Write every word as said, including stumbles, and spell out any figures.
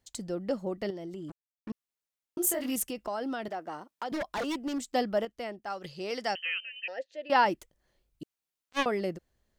ಅಷ್ಟ್ ದೊಡ್ಡ್ ಹೋಟೆಲ್ನಲ್ಲಿ ರೂಮ್ ಸರ್ವಿಸ್‌ಗೆ ಕಾಲ್ ಮಾಡ್ದಾಗ ಅದು ಐದು ನಿಮಿಷದಲ್ ಬರುತ್ತೆ ಅಂತ ಅವ್ರ್ ಹೇಳ್ದಾಗ ಆಶ್ಚರ್ಯ ಆಯ್ತ್. ಇದು ಒಳ್ಳೇದು.